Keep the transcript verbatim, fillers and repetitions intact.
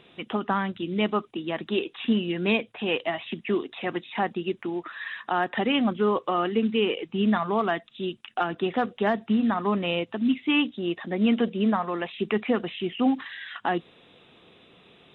토당기 네법디 야르기 치유메 테 십주 체버차 디기도 타레응조 링데 디나로라 지 게갑갸 디나로네 tamikse ki thandanyen to di nalo la shita theba shisung